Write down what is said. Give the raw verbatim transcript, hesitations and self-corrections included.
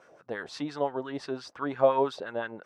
their seasonal releases, Three Hoes, and then